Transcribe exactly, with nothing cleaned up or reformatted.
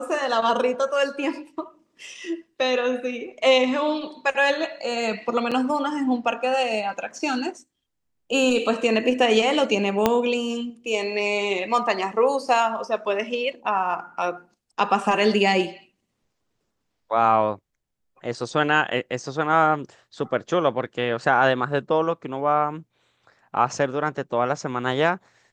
de la barrita todo el tiempo. Pero sí, es un, pero él, eh, por lo menos Dunas es un parque de atracciones y pues tiene pista de hielo, tiene bowling, tiene montañas rusas, o sea, puedes ir a, a, a pasar el día ahí. Wow. Eso suena, e- eso suena súper chulo porque, o sea, además de todo lo que uno va a hacer durante toda la semana allá,